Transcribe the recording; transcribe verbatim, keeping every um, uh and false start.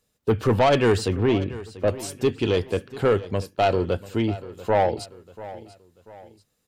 The providers agree, but stipulate that Kirk must battle the three thralls.